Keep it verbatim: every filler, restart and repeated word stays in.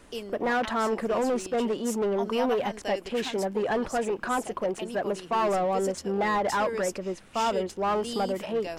But now Tom could only spend the evening in gloomy expectation of the unpleasant consequences that must follow on this mad outbreak of his father's long-smothered hate.